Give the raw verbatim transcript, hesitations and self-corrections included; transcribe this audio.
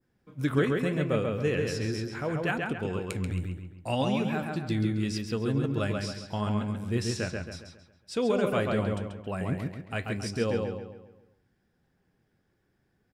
The great, the great thing, thing about, about this is how adaptable it can be. All you have to do is fill in the blanks on this sentence. So what if I don't blank? I can still